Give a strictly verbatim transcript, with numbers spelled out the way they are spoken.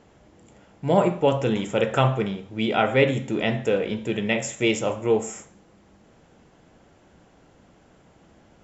More importantly for the company, we are ready to enter into the next phase of growth